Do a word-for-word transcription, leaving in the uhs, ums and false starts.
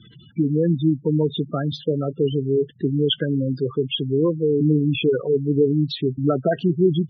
pieniędzy i pomocy państwa na to, żeby tych mieszkań nam trochę przybyło, bo mówi się o budownictwie dla takich ludzi,